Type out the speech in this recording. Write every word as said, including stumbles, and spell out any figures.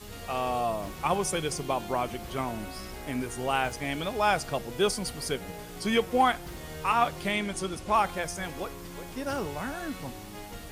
Uh, I would say this about Broderick Jones in this last game, in the last couple, this one specifically. To your point, I came into this podcast saying, what, what did I learn from him?